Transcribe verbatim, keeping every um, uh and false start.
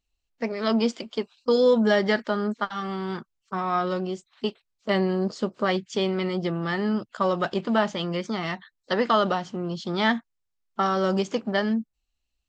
Teknik logistik itu belajar tentang uh, logistik dan supply chain management. Kalau ba- itu bahasa Inggrisnya ya. Tapi kalau bahasa Indonesianya uh, logistik dan